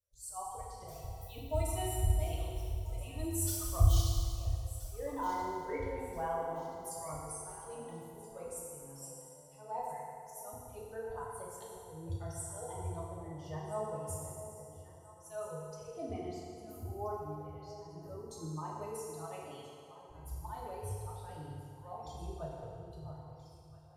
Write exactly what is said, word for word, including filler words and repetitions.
Software today. Invoices failed. Payments crushed. Here in Ireland, we're doing well when it comes to our recycling and food waste things. However, some paper, plastics, and food are still ending up in our general waste bin. So take a minute before you hit it and go to my waste dot I E. That's my waste dot I E, brought to you by the